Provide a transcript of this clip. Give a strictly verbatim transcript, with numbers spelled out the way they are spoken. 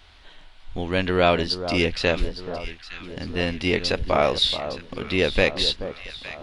will render out as D X F, and then D X F files or D F X